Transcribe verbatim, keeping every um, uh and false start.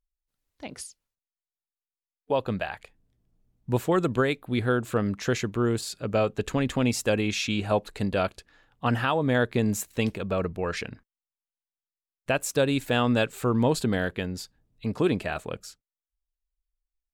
Thanks. Welcome back. Before the break, we heard from Tricia Bruce about the twenty twenty study she helped conduct on how Americans think about abortion. That study found that for most Americans, including Catholics,